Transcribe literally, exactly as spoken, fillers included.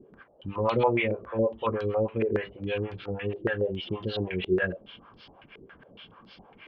Moro viajó por Europa y recibió influencia de distintas universidades.